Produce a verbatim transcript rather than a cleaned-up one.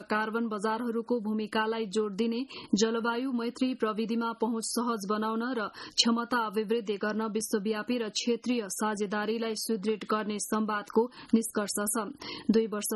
Carbon बजारहरूको भूमिकालाई जोड़ दिने, जलवायु मैत्री प्रविधिमा पहुँच सहज बनाउन र क्षमता अभिवृद्धि गर्न विश्वव्यापी र क्षेत्रीय साझेदारीलाई सुदृढ़ गर्ने संवादको निष्कर्ष छ। दुई वर्ष